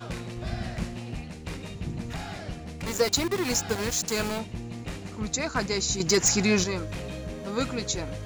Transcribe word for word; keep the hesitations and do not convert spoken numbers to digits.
Ты зачем перелистываешь тему? Включай ходячий детский режим. Выключи.